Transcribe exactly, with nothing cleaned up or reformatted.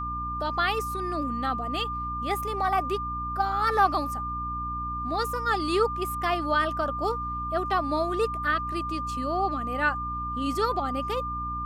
तपाईँ सुन्नुहुन्न भने यसले मलाई दिक्क लगाउँछ। मसँग ल्युक स्काइवाल्करको एउटा मौलिक आकृति थियो भनेर हिजो भनेकै